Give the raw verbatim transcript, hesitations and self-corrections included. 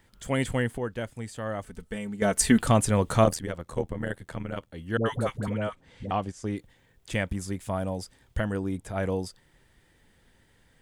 twenty twenty-four definitely started off with a bang. We got two Continental Cups. We have a Copa America coming up, a Euro Cup coming up, obviously Champions League finals, Premier League titles.